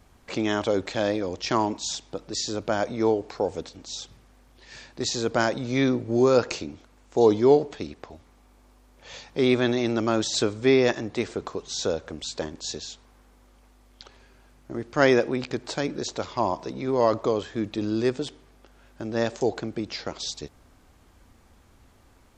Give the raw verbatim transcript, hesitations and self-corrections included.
working out okay or chance, but this is about your providence. This is about you working for your people, even in the most severe and difficult circumstances. And we pray that we could take this to heart, that you are a God who delivers and therefore can be trusted.